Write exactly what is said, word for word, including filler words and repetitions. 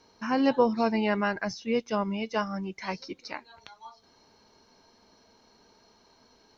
حل بحران یمن از سوی جامعه جهانی تاکید کرد.